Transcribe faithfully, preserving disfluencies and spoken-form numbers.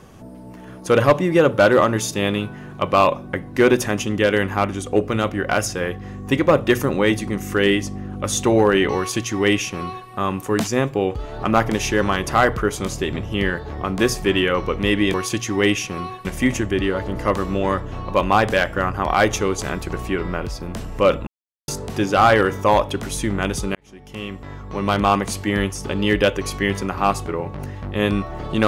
So to help you get a better understanding about a good attention getter and how to just open up your essay, think about different ways you can phrase a story or a situation. Um, for example, I'm not going to share my entire personal statement here on this video, but maybe for a situation in a future video I can cover more about my background, how I chose to enter the field of medicine. But my desire or thought to pursue medicine actually came when my mom experienced a near-death experience in the hospital. And you know,